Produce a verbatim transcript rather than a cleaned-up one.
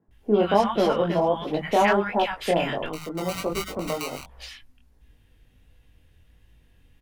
He was also involved in a salary cap scandal with the Minnesota Timberwolves.